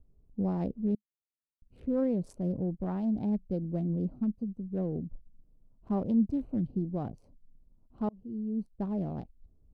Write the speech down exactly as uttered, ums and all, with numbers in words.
Why, we curiously O'Brien acted when we hunted the robe. How indifferent he was. How he used dialect.